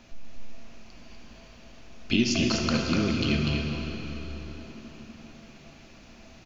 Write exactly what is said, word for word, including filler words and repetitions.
Песня крокодила Гены.